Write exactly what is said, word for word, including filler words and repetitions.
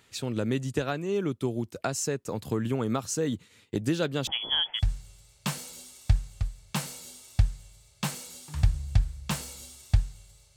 de la Méditerranée. L'autoroute A sept entre Lyon et Marseille est déjà bien...